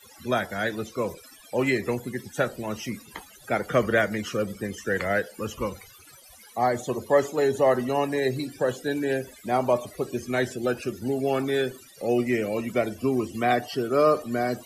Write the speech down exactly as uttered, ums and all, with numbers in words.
black, all right? Let's go. Oh, yeah, don't forget the Teflon sheet. Got to cover that, make sure everything's straight, all right? Let's go. All right, so the first layer is already on there, heat pressed in there. Now I'm about to put this nice electric glue on there. Oh, yeah, all you got to do is match it up, match